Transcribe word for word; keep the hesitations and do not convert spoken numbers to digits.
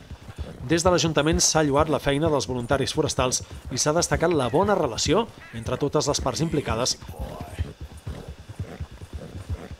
Des de l'Ajuntament s'ha lloat la feina dels voluntaris forestals i s'ha destacat la bona relació entre totes les parts implicades.